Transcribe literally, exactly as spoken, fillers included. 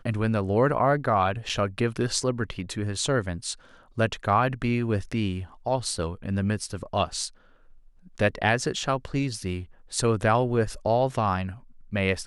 And when the Lord our God shall give this liberty to his servants, let God be with thee also in the midst of us, that as it shall please thee, so thou with all thine mayest